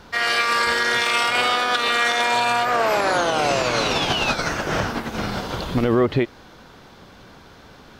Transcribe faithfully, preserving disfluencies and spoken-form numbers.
I'm going to rotate.